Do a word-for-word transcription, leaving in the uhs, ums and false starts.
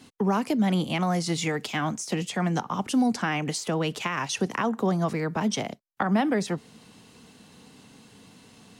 Rocket Money analyzes your accounts to determine the optimal time to stow away cash without going over your budget. Our members are